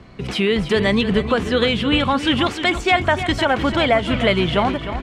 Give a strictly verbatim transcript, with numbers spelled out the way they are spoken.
Tueuse donne à Nick de quoi se réjouir en ce jour spécial parce que sur la photo elle ajoute la légende